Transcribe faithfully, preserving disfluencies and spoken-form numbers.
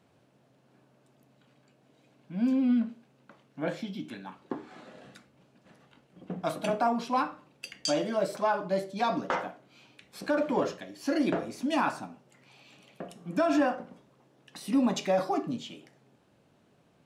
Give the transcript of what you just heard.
Ммм, восхитительно. Острота ушла, появилась сладость яблочка. С картошкой, с рыбой, с мясом. Даже с рюмочкой охотничьей